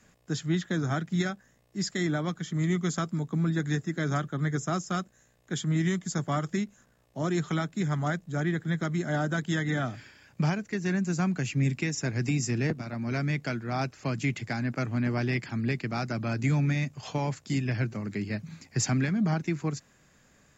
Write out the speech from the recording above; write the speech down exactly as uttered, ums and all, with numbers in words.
तशवीश का इजहार किया। इसके अलावा कश्मीरियों के साथ मुकम्मल यकजहती का इजहार करने के साथ साथ कश्मीरियों की सफारती और इखलाकी हमायत जारी रखने का भी अयादा किया गया। भारत के ज़ेर इंतज़ाम कश्मीर के सरहदी ज़िले बारामूला में कल रात फौजी ठिकाने पर होने वाले एक हमले के बाद आबादियों में खौफ की लहर दौड़ गई है। इस हमले में भारतीय फोर्स